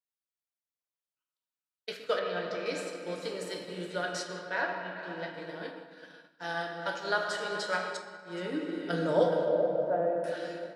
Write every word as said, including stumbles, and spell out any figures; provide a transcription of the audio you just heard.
If you've got any ideas or things that you'd like to talk about, you can let me know. Um, I'd love to interact with you a lot. So